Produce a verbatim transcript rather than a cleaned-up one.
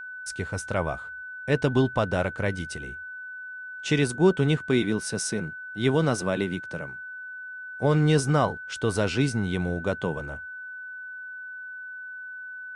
Маршалловых островах. Это был подарок родителей. Через год у них появился сын, его назвали Виктором. Он не знал, что за жизнь ему уготована.